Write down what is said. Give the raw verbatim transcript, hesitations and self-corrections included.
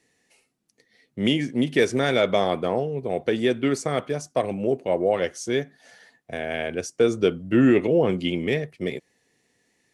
mis, mis quasiment à l'abandon. On payait deux cents dollars par mois pour avoir accès à l'espèce de bureau, en guillemets. Puis